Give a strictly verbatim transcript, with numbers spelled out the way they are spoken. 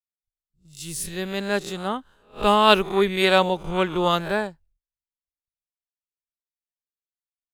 जिसलै में नच्चनां तां हर कोई मेरा मखौल डुआंदा ऐ।